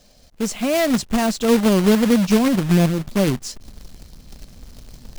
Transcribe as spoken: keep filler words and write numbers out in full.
His hands passed over a riveted joint of metal plates.